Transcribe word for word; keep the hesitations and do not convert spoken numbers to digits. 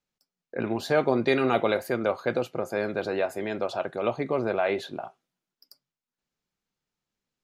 El museo contiene una colección de objetos procedentes de yacimientos arqueológicos de la isla.